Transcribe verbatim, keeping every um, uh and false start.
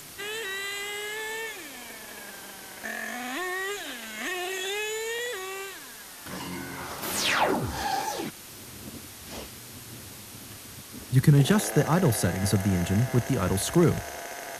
You can adjust the idle settings of the engine with the idle screw.